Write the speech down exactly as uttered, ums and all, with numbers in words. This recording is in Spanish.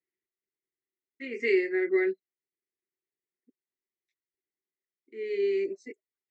Sí, sí, tal cual. Y sí.